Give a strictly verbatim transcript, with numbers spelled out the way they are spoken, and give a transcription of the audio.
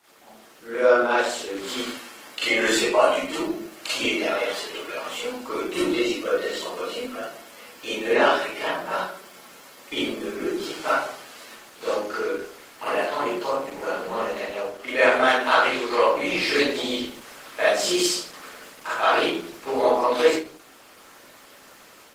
Le Hamas dit, qu'il ne sait pas du tout qui est derrière cette opération, que toutes les hypothèses sont possibles. Il ne la réclame pas. Il ne le dit pas. Donc, euh, on attend les preuves du gouvernement Netanyahu. Lieberman arrive aujourd'hui, jeudi vingt-six, à Paris, pour rencontrer